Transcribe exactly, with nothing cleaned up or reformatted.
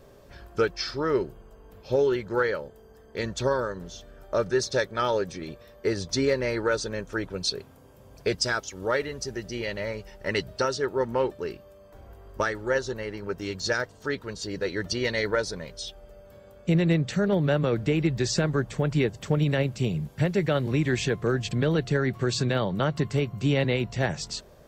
The true holy grail in terms of this technology is D N A resonant frequency. It taps right into the D N A, and it does it remotely by resonating with the exact frequency that your D N A resonates. In an internal memo dated December twentieth twenty nineteen, Pentagon leadership urged military personnel not to take D N A tests,